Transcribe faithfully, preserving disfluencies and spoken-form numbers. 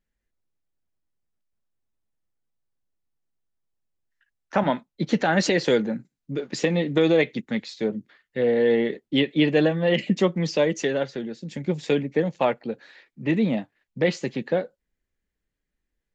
Tamam. iki tane şey söyledin. B- Seni bölerek gitmek istiyorum. Ee, ir- irdelemeye çok müsait şeyler söylüyorsun. Çünkü söylediklerin farklı. Dedin ya beş dakika